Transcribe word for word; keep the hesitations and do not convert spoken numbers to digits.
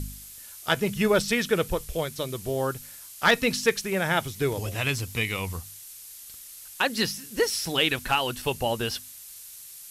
I think U S C is going to put points on the board. I think sixty and a half is doable. Boy, that is a big over. I'm just, this slate of college football this